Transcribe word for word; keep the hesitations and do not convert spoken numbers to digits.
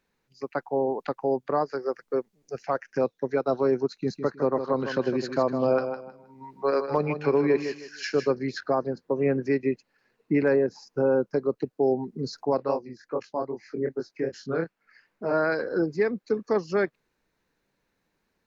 Za taką, taką obrazek, za takie fakty odpowiada wojewódzki inspektor ochrony środowiska. On monitoruje środowisko, a więc powinien wiedzieć, ile jest tego typu składowisk odpadów niebezpiecznych. Wiem tylko, że